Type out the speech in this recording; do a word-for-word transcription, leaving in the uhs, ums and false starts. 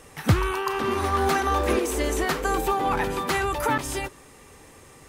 When my pieces hit the floor, they were crashing.